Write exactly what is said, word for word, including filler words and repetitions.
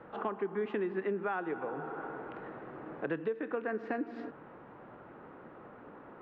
contribution is invaluable at a difficult and sensitive